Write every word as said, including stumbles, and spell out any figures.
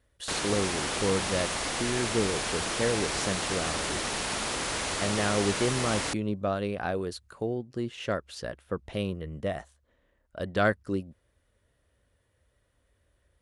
slowly toward that queer village of careless sensuality. And now within my puny body I was coldly sharp-set for pain and death, a darkly